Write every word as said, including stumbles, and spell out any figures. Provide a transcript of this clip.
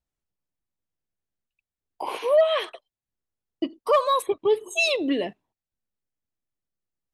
Quoi? Comment c'est possible?